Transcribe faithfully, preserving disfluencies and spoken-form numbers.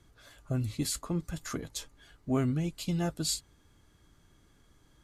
and his compatriot were making up a